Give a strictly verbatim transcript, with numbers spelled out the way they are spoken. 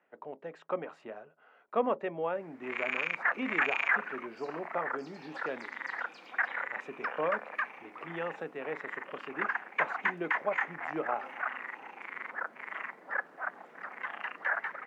Un contexte commercial, comme en témoignent des annonces et des articles de journaux parvenus jusqu'à nous. À cette époque, les clients s'intéressent à ce procédé parce qu'ils le croient plus durable.